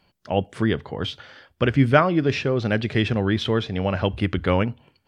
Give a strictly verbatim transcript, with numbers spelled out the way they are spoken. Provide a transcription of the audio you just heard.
all free, of course. But if you value the show as an educational resource and you want to help keep it going,